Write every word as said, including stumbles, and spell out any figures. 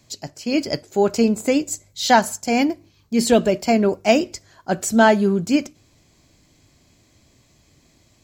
Atid at fourteen seats, Shas ten, Yisrael Beitenu eight, Otzma Yehudit